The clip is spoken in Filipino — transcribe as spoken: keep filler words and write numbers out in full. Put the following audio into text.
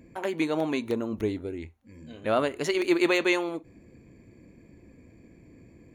ang kaibigan mo may ganong bravery. Mm. Di ba? Kasi iba-iba yung